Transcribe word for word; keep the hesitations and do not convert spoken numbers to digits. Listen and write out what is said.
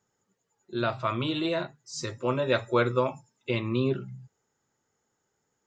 La familia se pone de acuerdo en ir